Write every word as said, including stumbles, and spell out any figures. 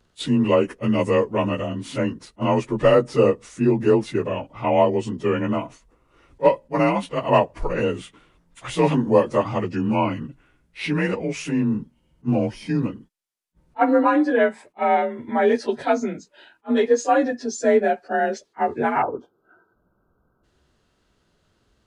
seemed like another Ramadan saint, and I was prepared to feel guilty about how I wasn't doing enough. But when I asked her about prayers, I still hadn't worked out how to do mine. She made it all seem more human. I'm reminded of um, my little cousins, and they decided to say their prayers out loud.